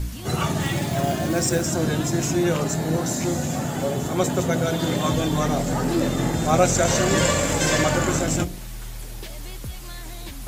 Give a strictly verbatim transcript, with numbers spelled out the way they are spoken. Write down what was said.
NSS और NCC और sports और समस्त प्रकार के विभागों द्वारा भारत शासन और मध्य प्रदेश शासन